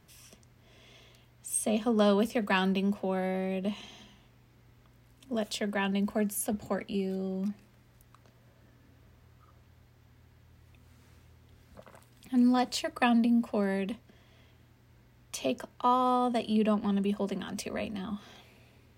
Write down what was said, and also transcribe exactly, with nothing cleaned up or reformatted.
Say hello with your grounding cord. Let your grounding cord support you. And let your grounding cord take all that you don't want to be holding on to right now.